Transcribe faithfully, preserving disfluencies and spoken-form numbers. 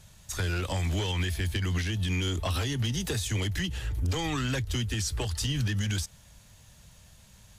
en bois en effet fait l'objet d'une réhabilitation. Et puis dans l'actualité sportive, début de